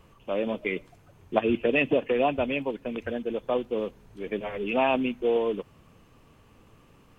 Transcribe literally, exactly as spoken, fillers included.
Sabemos que las diferencias se dan también porque son diferentes los autos, desde el aerodinámico, los